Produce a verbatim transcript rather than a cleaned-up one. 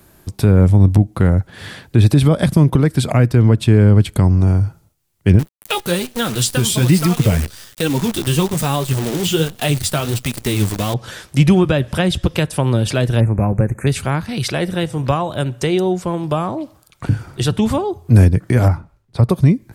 Het, uh, van het boek. Uh, dus het is wel echt wel een collectors item wat je, wat je kan uh, winnen. Oké, okay, nou, de stem dus van uh, die doe ik erbij. Helemaal goed. Dus ook een verhaaltje van onze eigen stadionspeaker Theo van Baal. Die doen we bij het prijzenpakket van uh, Slijterij van Baal bij de quizvraag. Hey, Slijterij van Baal en Theo van Baal? Is dat toeval? Nee, nee ja. Zou toch niet?